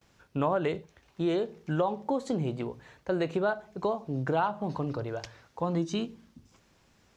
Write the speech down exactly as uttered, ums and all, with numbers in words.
नहले ये long question हो देखिबा एक ग्राफ अंकन करिबा कोन दिछि